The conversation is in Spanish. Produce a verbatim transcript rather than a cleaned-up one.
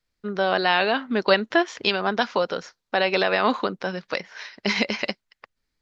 Cuando la hagas, me cuentas y me mandas fotos para que la veamos juntas después.